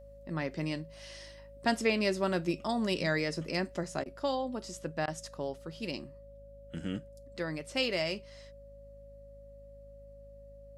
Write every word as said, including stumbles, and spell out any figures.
in my opinion. Pennsylvania is one of the only areas with anthracite coal, which is the best coal for heating. Mm-hmm. During its heyday,